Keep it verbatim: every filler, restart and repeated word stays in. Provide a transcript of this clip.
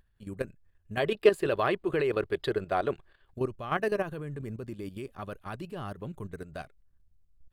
யுடன் நடிக்க சில வாய்ப்புகளை அவர் பெற்றிருந்தாலும், ஒரு பாடகராக வேண்டும் என்பதிலேயே அவர் அதிக ஆர்வம் கொண்டிருந்தார்.